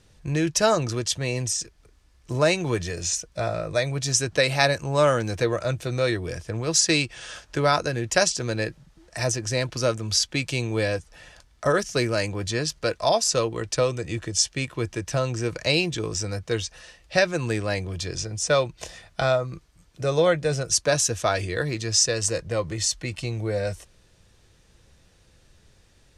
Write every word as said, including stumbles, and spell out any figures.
new tongues, which means languages, uh, languages that they hadn't learned, that they were unfamiliar with. And we'll see throughout the New Testament, it has examples of them speaking with earthly languages, but also we're told that you could speak with the tongues of angels and that there's heavenly languages. And so um, the Lord doesn't specify here. He just says that they'll be speaking with